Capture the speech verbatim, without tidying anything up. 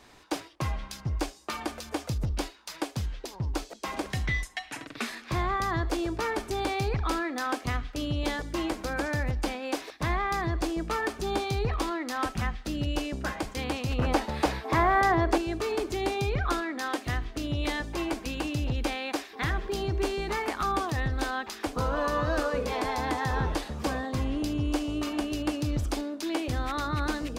Happy birthday, Arnaud Kathy, happy birthday. Happy birthday, Arnaud Kathy, birthday. Happy B-Day, Arnaud Kathy, happy B-Day. Happy B-Day, Arnaud, oh yeah. Feliz cumpleaños,